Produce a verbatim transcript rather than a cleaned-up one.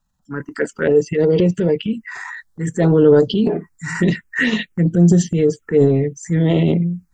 matemáticas para decir, a ver, esto va aquí, este ángulo va aquí. Entonces, sí, este, sí me,